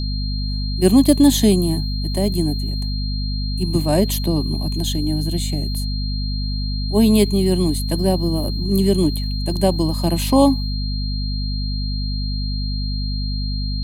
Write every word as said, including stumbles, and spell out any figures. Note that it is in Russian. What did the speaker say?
Вернуть отношения – это один ответ. И бывает, что ну, отношения возвращаются. Ой, нет, не вернусь, тогда было, не вернуть, тогда было хорошо,